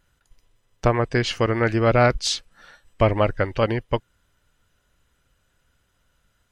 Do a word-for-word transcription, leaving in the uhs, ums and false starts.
Tanmateix foren alliberats per Marc Antoni poc